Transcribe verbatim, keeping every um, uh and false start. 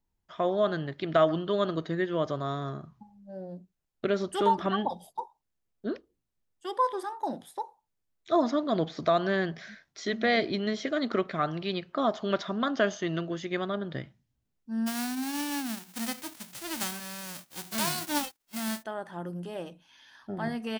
좌우하는 느낌? 나 운동하는 거 되게 좋아하잖아. 어. 그래서 좀 좁아도 밤, 상관없어? 응? 좁아도 상관없어? 어, 상관없어. 나는 집에 음. 있는 시간이 그렇게 안 기니까 정말 잠만 잘 수 있는 곳이기만 하면 돼. 음, 근데 또 확실히 나는 응, 어떤 거냐에 따라 다른 게, 응, 만약에